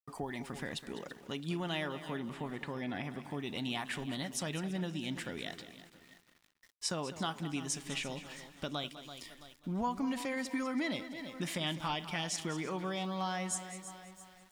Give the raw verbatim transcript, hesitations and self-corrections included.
recording for Ferris Bueller. Like, you and I are recording before Victoria and I have recorded any actual minutes, so I don't even know the intro yet. So it's not going to be this official, but like, welcome to Ferris Bueller Minute, the fan podcast where we overanalyze